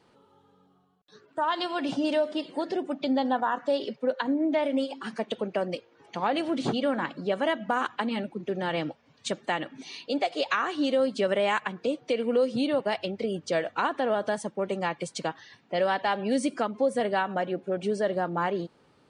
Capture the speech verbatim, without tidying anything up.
టాలీవుడ్ హీరోకి కూతురు పుట్టిందన్న వార్తే ఇప్పుడు అందరినీ ఆకట్టుకుంటోంది. టాలీవుడ్ హీరోనా, ఎవరబ్బా అని అనుకుంటున్నారేమో, చెప్తాను. ఇంతకీ ఆ హీరో ఎవరయా అంటే, తెలుగులో హీరోగా ఎంట్రీ ఇచ్చాడు. ఆ తర్వాత సపోర్టింగ్ ఆర్టిస్ట్గా, తర్వాత మ్యూజిక్ కంపోజర్గా మరియు ప్రొడ్యూసర్గా మారి